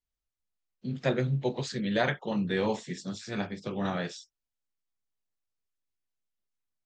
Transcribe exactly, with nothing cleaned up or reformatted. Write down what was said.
Tal vez un poco similar con The Office, no sé si la has visto alguna vez.